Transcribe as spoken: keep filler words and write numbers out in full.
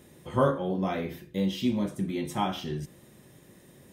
her old life and she wants to be in Tasha's.